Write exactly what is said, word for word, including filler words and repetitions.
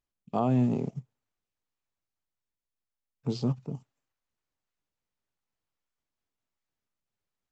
اه يعني بالظبط.